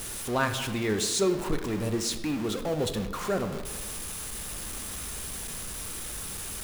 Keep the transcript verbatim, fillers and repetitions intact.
flashed through the air so quickly that his speed was almost incredible.